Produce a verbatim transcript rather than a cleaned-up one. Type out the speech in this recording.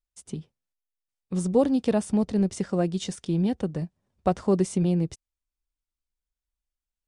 В сборнике рассмотрены психологические методы, подходы семейной психологии.